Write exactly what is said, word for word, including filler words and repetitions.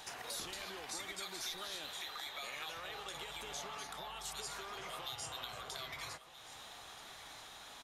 Samuel bringing in the slant. And they're able to get this one across the thirty-five.